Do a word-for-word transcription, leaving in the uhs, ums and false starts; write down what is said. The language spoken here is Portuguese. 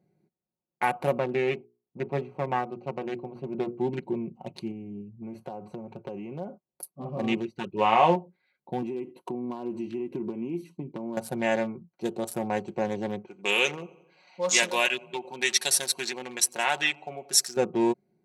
Ah, trabalhei, depois de formado, trabalhei como servidor público n- aqui no estado de Santa Catarina, a nível Aham. estadual, com direito, com uma área de direito urbanístico, então essa é a minha área de atuação mais de planejamento urbano. E Poxa, agora eu estou com dedicação exclusiva no mestrado e como pesquisador